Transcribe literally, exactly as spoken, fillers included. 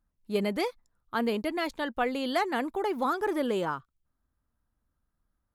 என்னது, அந்த இன்டர்நேஷனல் பள்ளியில நன்கொடை வாங்குறது இல்லையா?